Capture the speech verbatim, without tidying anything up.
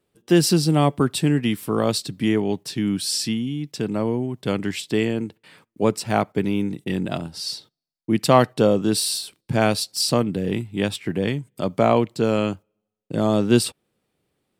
This is an opportunity for us to be able to see, to know, to understand what's happening in us. We talked uh, this past Sunday, yesterday, about uh, uh, this